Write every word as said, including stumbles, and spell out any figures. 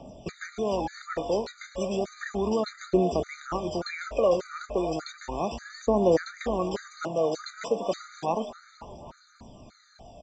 இது எப்படி உருவாக்குதுன்னு பார்த்தீங்கன்னா இப்போ ஸோ அந்த வந்து அந்த வருஷத்துக்கு